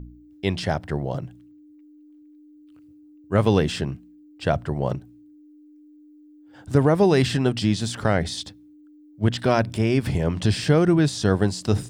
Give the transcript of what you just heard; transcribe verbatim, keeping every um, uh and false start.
in chapter one. Revelation chapter one. The revelation of Jesus Christ, which God gave him to show to his servants the